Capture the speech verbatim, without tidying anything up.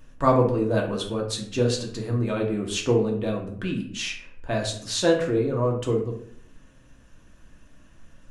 Probably that was what suggested to him the idea of strolling down the beach, past the sentry and on toward the